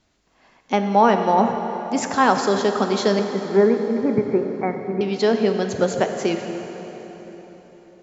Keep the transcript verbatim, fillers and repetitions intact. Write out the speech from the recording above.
And more and more, this kind of social conditioning is really inhibiting an individual human's perspective.